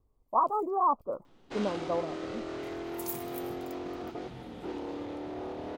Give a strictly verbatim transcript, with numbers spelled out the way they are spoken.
Why don't you ask her? demanded old Anthony.